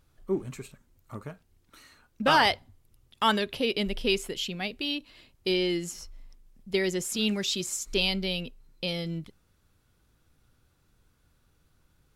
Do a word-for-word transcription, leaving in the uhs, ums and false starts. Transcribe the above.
Oh, interesting. Okay. But um, on the ca- in the case that she might be, is there is a scene where she's standing in